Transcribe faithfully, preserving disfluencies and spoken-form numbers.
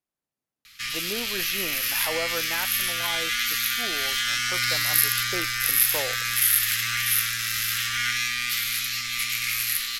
The new regime, however, nationalized the schools and put them under state control.